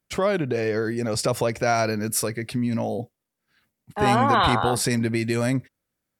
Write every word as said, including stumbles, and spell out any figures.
try today, or, you know, stuff like that. And it's like a communal thing ah. that people seem to be doing.